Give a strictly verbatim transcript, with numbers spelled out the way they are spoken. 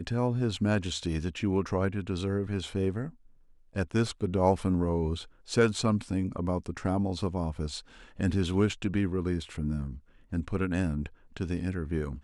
Tell his majesty that you will try to deserve his favor." At this Godolphin rose, said something about the trammels of office and his wish to be released from them, and put an end to the interview.